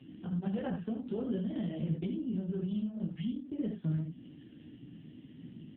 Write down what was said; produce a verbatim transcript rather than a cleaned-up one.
uma geração toda, né? É bem, um joguinho bem interessante.